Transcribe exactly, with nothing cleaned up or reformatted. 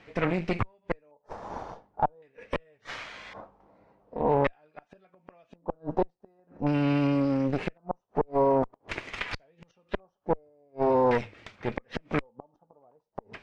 electrolítico, pero a ver, eh, eh, al hacer la comprobación con el tester, mmm, dijéramos, pues, sabéis vosotros que, que, por ejemplo, vamos a probar este,